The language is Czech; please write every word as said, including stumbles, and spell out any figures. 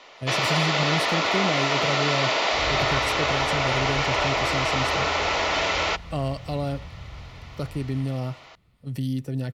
A jestli se říct manuskriptu, mají opravdu je to kritická práce v Berlín, češtině, to se nejsem jistý. Ale taky by měla vyjít v nějaké